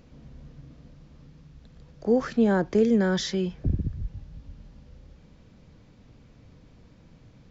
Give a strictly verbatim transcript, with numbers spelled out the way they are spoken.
кухня отель нашей